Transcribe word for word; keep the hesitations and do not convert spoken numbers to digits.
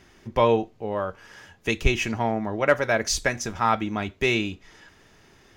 boat or vacation home or whatever that expensive hobby might be,